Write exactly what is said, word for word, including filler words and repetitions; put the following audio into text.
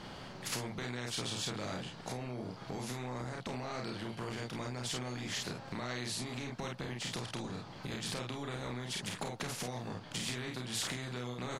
que foram benéficos à sociedade, como houve uma retomada de um projeto mais nacionalista, mas ninguém pode permitir tortura. E a ditadura realmente, de qualquer forma, de direita ou de esquerda, não é